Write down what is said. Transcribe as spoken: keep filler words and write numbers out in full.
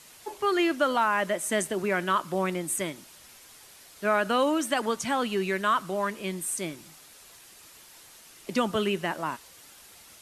Don't believe the lie that says that we are not born in sin. There are those that will tell you you're not born in sin. I don't believe that lie.